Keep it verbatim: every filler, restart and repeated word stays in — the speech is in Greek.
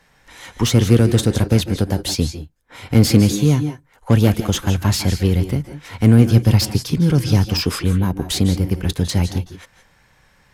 που σερβίρονται στο τραπέζι με το ταψί. Εν συνεχεία, χωριάτικος χαλβάς σερβίρεται, ενώ η διαπεραστική μυρωδιά του σουφλιμά που ψήνεται δίπλα στο τζάκι